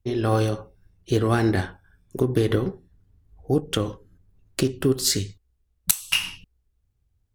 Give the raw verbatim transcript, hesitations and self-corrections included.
I loyo I Rwanda gubedo Hutu ki Tutsi.